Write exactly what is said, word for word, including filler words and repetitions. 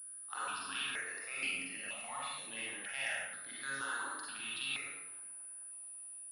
I was later detained in a forced labor camp because I worked to be here.